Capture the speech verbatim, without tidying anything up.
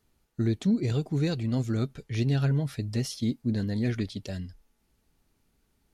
Le tout est recouvert d'une enveloppe généralement faite d'acier ou d'un alliage de titane.